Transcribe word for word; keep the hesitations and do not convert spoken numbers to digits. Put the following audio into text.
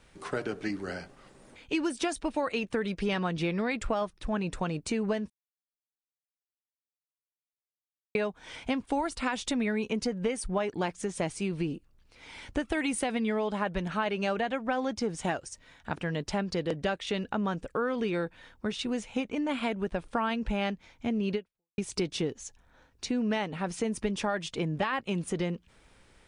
Incredibly rare. It was just before eight thirty p m on January twelfth, twenty twenty-two, when and forced Hashtemiri into this white Lexus S U V. The thirty-seven-year-old had been hiding out at a relative's house after an attempted abduction a month earlier, where she was hit in the head with a frying pan and needed forty stitches. Two men have since been charged in that incident.